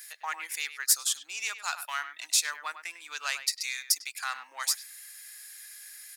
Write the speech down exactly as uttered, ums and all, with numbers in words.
on your favorite social media platform and share one thing you would like to do to become more